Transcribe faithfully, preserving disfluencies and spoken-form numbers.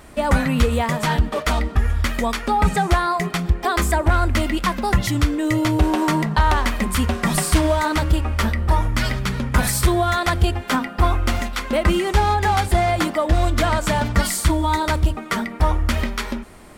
Yeah, we yeah. Time to come. What goes around comes around, baby. I thought you knew. Ah, it's Kosuana Kikako, Kosuana Kikako. Baby, you don't know, say you go wound yourself. Kosuana Kikako.